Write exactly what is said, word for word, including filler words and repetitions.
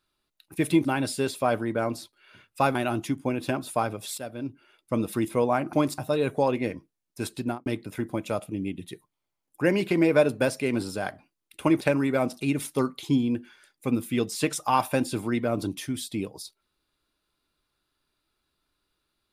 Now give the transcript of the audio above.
fifteenth, nine assists, five rebounds, five nine on two-point attempts, five of seven from the free throw line. Points, I thought he had a quality game. Just did not make the three-point shots when he needed to. Graham Ike may have had his best game as a Zag. twenty, ten rebounds, eight of thirteen from the field, six offensive rebounds, and two steals.